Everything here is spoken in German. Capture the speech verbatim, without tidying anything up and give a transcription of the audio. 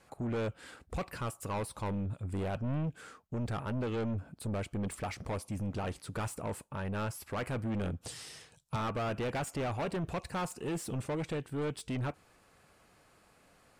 coole Podcasts rauskommen werden, unter anderem zum Beispiel mit Flaschenpost, die sind gleich zu Gast auf einer Spriker-Bühne. Aber der Gast, der heute im Podcast ist und vorgestellt wird, den habt